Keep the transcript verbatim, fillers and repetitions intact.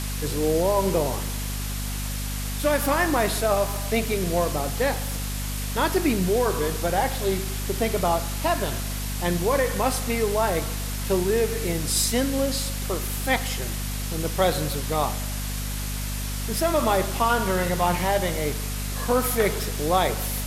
is long gone. So I find myself thinking more about death. Not to be morbid, but actually to think about heaven and what it must be like to live in sinless perfection in the presence of God. And some of my pondering about having a perfect life